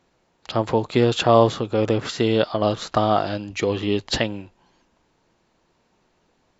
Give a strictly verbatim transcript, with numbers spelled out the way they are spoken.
Fook Charles Clifford Alastair and Georgette Chen.